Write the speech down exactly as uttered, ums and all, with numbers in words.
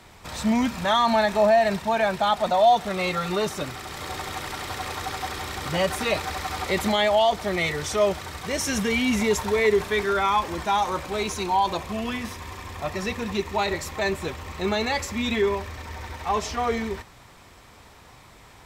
Smooth. Now I'm going to go ahead and put it on top of the alternator and listen. That's it. It's my alternator. So this is the easiest way to figure out without replacing all the pulleys, because uh, it could get quite expensive. In my next video, I'll show you